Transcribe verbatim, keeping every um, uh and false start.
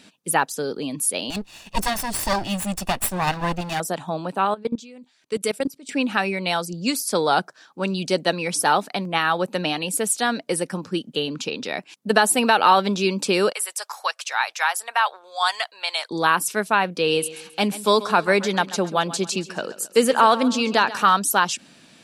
is absolutely insane. It's also so easy to get salon-worthy nails at home with Olive and June. The difference between how your nails used to look when you did them yourself and now with the Mani system is a complete game changer. The best thing about Olive and June too is it's a quick dry. Dries in about one minute, lasts for five days, and full coverage in up to one to two coats. Visit olive and june dot com slash